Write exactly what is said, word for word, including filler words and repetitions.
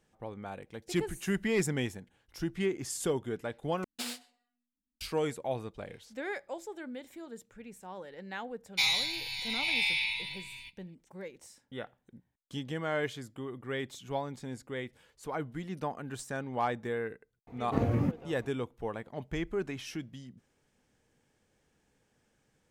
problematic. Like Trippier is amazing. Trippier is so good. Like one destroys all the players. They're also their midfield is pretty solid, and now with Tonali, Tonali has been great. Yeah, Guimaraes is great. Joelinton is great. So I really don't understand why they're not. They yeah, they look poor. Like on paper, they should be